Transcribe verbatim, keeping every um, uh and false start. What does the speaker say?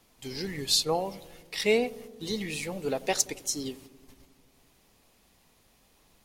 de Julius Lange crée l'illusion de la perspective.